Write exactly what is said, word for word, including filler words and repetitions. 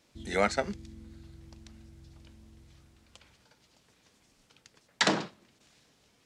You want something?